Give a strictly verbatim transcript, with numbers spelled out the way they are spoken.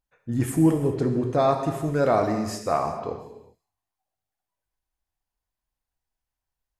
Gli furono tributati funerali di stato.